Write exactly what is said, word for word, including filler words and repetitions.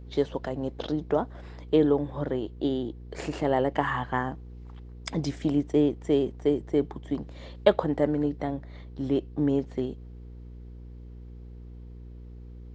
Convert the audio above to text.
Jesu ka ngetritwa e leng hore e hlihlela le ka hara difili tse tse tse tse butsweng e contaminating le metse